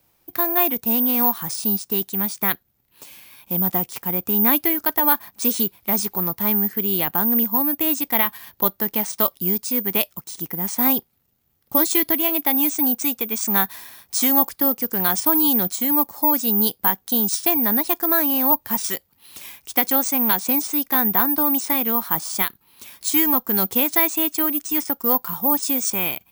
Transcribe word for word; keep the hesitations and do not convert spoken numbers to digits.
考える提言を発信していきました。えまだ聞かれていないという方はぜひラジコのタイムフリーや番組ホームページからポッドキャスト、YouTube でお聞きください。今週取り上げたニュースについてですが、中国当局がソニーの中国法人に罰金せんななひゃくまんえんを課す、北朝鮮が潜水艦弾道ミサイルを発射、中国の経済成長率予測を下方修正、